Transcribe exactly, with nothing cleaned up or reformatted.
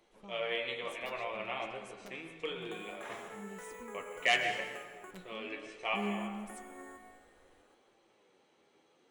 இன்றைக்கி என்ன பண்ண போகிறோம்னா வந்து சிம்பிள் கேண்டிடேட் ஸோ இது ஸ்டார்ட்